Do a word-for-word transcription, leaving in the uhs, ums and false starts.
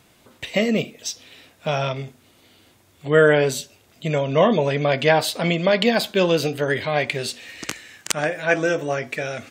pennies. Um, whereas, you know, normally my gas, I mean, my gas bill isn't very high because I, I live like, uh,